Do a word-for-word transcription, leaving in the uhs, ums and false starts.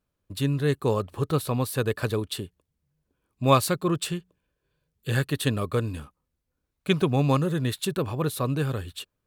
ଜିନ୍‌ରେ ଏକ ଅଦ୍ଭୁତ ସମସ୍ୟା ଦେଖାଯାଉଛି। ମୁଁ ଆଶା କରୁଛି ଏହା କିଛି ନଗଣ୍ୟ, କିନ୍ତୁ ମୋ ମନରେ ନିଶ୍ଚିତ ଭାବରେ ସନ୍ଦେହ ରହିଛି।